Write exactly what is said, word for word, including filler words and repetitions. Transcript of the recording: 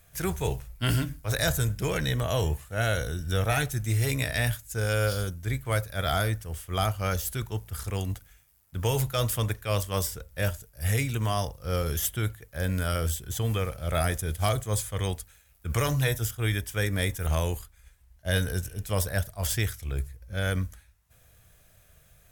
troep op. Mm-hmm. Was echt een doorn in mijn oog. De ruiten die hingen echt uh, driekwart eruit of lagen een stuk op de grond. De bovenkant van de kast was echt helemaal uh, stuk en uh, zonder ruiten. Het hout was verrot. De brandnetels groeiden twee meter hoog. En het, het was echt afzichtelijk. Um,